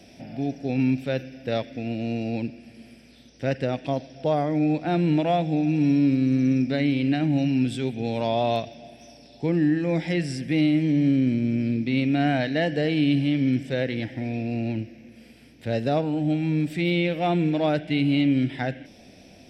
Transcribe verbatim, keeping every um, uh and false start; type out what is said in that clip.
ربكم فاتقون فتقطعوا أمرهم بينهم زبرا كل حزب بما لديهم فرحون فذرهم في غمرتهم حتى